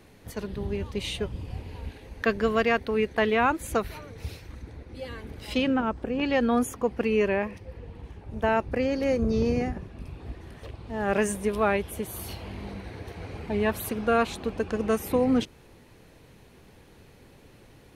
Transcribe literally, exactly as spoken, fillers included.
Дует еще, как говорят у итальянцев, fino aprile non scoprire. До апреля не раздевайтесь. А я всегда что-то, когда солнышко